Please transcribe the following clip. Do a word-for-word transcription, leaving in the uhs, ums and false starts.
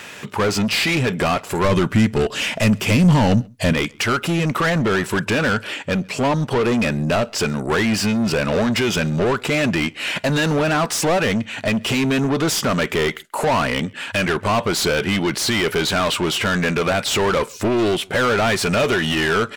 presents she had got for other people, and came home and ate turkey and cranberry for dinner, and plum pudding and nuts and raisins and oranges and more candy, and then went out sledding and came in with a stomachache, crying, and her papa said he would see if his house was turned into that sort of fool's paradise another year.